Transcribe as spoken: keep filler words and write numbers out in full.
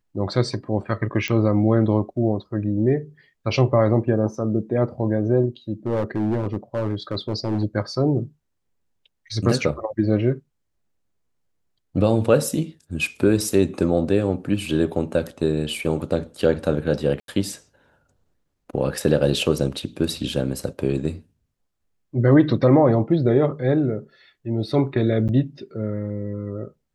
Donc ça, c'est pour faire quelque chose à moindre coût, entre guillemets. Sachant que, par exemple, il y a la salle de théâtre au Gazelle qui peut accueillir, je crois, jusqu'à soixante-dix personnes. Je sais pas si tu peux D'accord. l'envisager. Bah en vrai, si. Je peux essayer de demander. En plus, j'ai les contacts et je suis en contact direct avec la directrice pour accélérer les choses un petit peu si jamais ça peut aider. Ben oui, totalement. Et en plus, d'ailleurs, elle, il me semble qu'elle habite euh,